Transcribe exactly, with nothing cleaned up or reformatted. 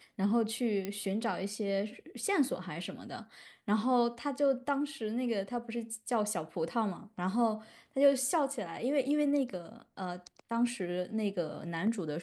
然后去寻找一些线索还是什么的。然后他就当时那个他不是叫小葡萄嘛，然后他就笑起来，因为因为那个呃，当时那个男主的